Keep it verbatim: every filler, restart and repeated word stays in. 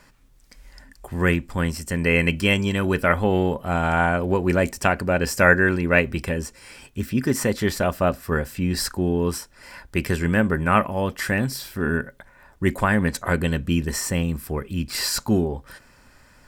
Great points, Tunde. And again, you know, with our whole, uh, what we like to talk about is start early, right? Because if you could set yourself up for a few schools, because remember, not all transfer requirements are going to be the same for each school.